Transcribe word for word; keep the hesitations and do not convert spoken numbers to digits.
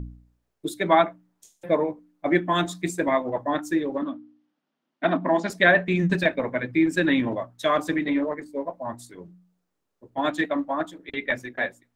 उसके बाद करो, अब ये पांच किससे भाग होगा, पांच से ही होगा ना, है ना। प्रोसेस क्या है, तीन से चेक करो पहले, तीन से नहीं होगा, चार से भी नहीं होगा, किससे होगा, पांच से होगा। तो पांच एक हम पांच, एक ऐसे का ऐसे।